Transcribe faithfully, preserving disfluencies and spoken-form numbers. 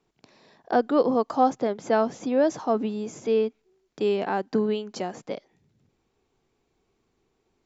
a group who calls themselves Serious Hobbyists say they are doing just that